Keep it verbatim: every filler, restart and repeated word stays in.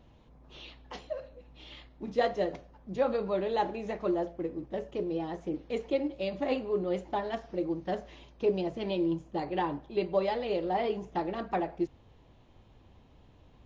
Muchachas, yo me muero en la risa con las preguntas que me hacen. Es que en, en Facebook no están las preguntas que me hacen en Instagram. Les voy a leer la de Instagram para que